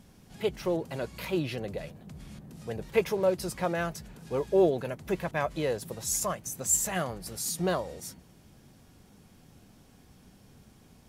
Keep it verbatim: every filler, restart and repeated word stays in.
petrol an occasion again. When the petrol motors come out, we're all going to prick up our ears for the sights, the sounds, the smells.